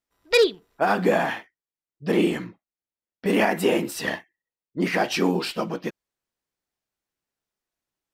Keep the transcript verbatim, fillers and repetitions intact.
Дрим. Ага, Дрим, переоденься. Не хочу, чтобы ты